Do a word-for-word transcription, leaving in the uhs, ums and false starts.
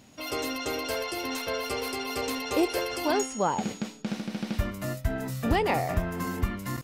It's a close one. Winner.